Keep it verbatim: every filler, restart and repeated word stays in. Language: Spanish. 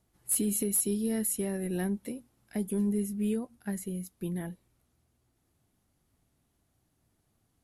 Si se sigue hacia adelante, hay un desvío hacia Espinal.